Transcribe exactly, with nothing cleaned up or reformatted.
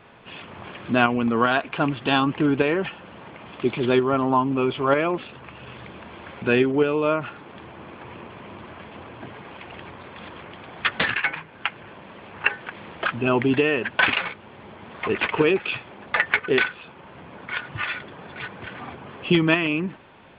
Now when the rat comes down through there, because they run along those rails, they will uh, they'll be dead. It's quick, it's humane,